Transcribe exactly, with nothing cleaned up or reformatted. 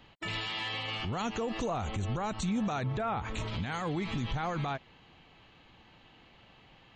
Rock O'Clock is brought to you by Doc, an hour weekly powered by